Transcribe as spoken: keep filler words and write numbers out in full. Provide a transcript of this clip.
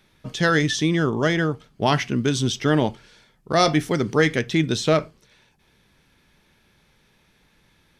Terry, senior writer, Washington Business Journal. Rob, before the break, I teed this up.